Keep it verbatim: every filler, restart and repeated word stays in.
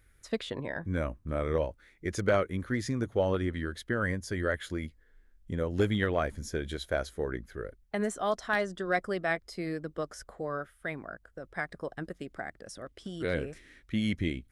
It's fiction here. No, not at all. It's about increasing the quality of your experience so you're actually, you know, living your life instead of just fast-forwarding through it. And this all ties directly back to the book's core framework, the practical empathy practice, or P E P. Right. P E P.